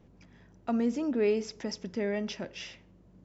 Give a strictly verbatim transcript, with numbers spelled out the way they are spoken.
Amazing Grace Presbyterian Church